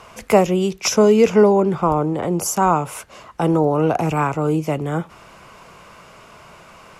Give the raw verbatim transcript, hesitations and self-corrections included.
Gyrru trwy'r lôn hon yn saff yn ôl yr arwydd yna.